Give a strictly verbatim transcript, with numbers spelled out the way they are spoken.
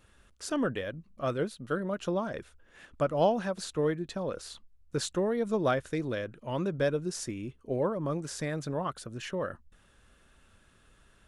Some are dead, others very much alive, but all have a story to tell us, the story of the life they led on the bed of the sea or among the sands and rocks of the shore.